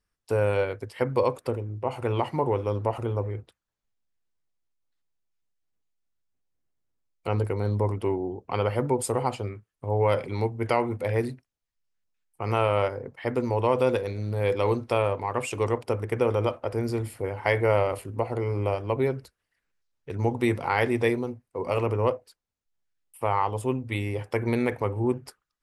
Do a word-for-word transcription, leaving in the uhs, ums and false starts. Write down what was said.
آه، بتحب أكتر البحر الأحمر ولا البحر الأبيض؟ أنا كمان برضو أنا بحبه بصراحة عشان هو الموج بتاعه بيبقى هادي. فأنا بحب الموضوع ده، لأن لو أنت معرفش جربت قبل كده ولا لأ تنزل في حاجة في البحر ال- الأبيض، الموج بيبقى عالي دايما أو أغلب الوقت، فعلى طول بيحتاج منك مجهود